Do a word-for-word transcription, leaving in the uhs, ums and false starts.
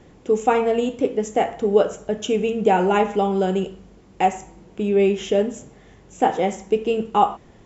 to finally take the step towards achieving their Lifelong Learning aspirations such as speaking out